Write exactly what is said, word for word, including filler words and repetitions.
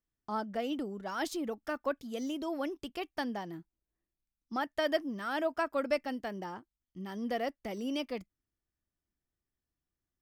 ಆ ಗೈಡು ರಾಶಿ ರೊಕ್ಕಾ ಕೊಟ್ ಎಲ್ಲಿದೋ ಒಂದ್ ಟಿಕೆಟ್ ತಂದಾನ ಮತ್ ಅದಕ್ ನಾ ರೊಕ್ಕಾ ಕೊಡ್ಬೇಕಂತಂದಾ, ನಂದರ ತಲಿನೇ ಕೆಟ್ತು.